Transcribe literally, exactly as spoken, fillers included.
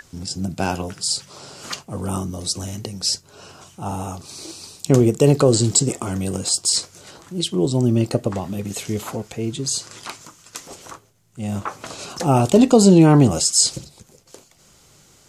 and the battles around those landings. Uh, here we get. Then it goes into the army lists. These rules only make up about maybe three or four pages. Yeah. Uh, then it goes into the army lists.